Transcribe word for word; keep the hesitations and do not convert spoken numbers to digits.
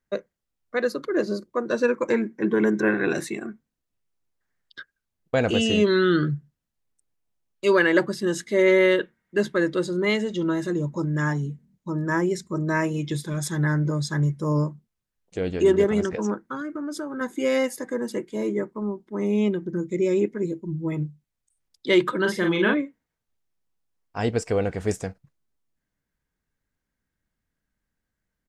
Eh, Pero eso por eso es cuando hacer el, el, el duelo entre relación. Bueno, pues Y, sí. mm, y bueno, y la cuestión es que después de todos esos meses yo no había salido con nadie. Con nadie es con nadie. Yo estaba sanando, sané todo. Yo, yo, Y yo, un yo día me dijeron conocí eso. como, ay, vamos a una fiesta, que no sé qué. Y yo como, bueno, pues no quería ir, pero dije como, bueno. Y ahí conocí a mi novio. Ay, pues qué bueno que fuiste.